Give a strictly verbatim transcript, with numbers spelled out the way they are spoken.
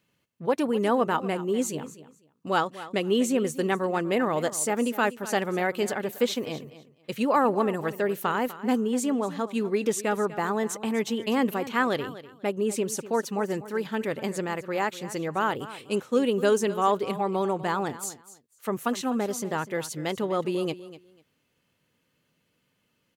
What do we know about magnesium? Well, magnesium is the number one mineral that seventy-five percent of Americans are deficient in. If you are a woman over thirty-five, magnesium will help you rediscover balance, energy, and vitality. Magnesium supports more than three hundred enzymatic reactions in your body, including those involved in hormonal balance. From functional medicine doctors to mental well-being and